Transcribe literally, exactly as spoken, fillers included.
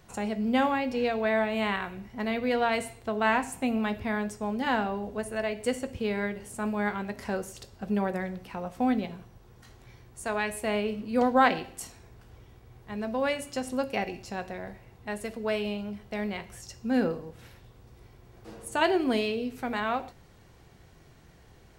So I have no idea where I am, and I realized the last thing my parents will know was that I disappeared somewhere on the coast of Northern California. So I say, "You're right." And the boys just look at each other as if weighing their next move. Suddenly, from out